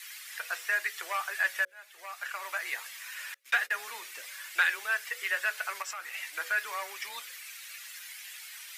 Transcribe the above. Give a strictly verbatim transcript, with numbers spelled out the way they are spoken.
الثابت والأتمات والكهربائية. بعد ورود معلومات إلى ذات المصالح مفادها وجود